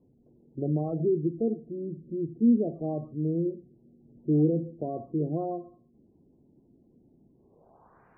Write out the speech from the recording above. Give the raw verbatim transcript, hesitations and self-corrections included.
नमाज वितर की तीसरी रकात में सूरत फातिहा